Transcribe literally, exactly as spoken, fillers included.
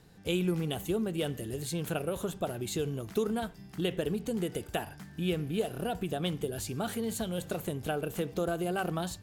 e iluminación mediante L E Ds infrarrojos para visión nocturna le permiten detectar y enviar rápidamente las imágenes a nuestra central receptora de alarmas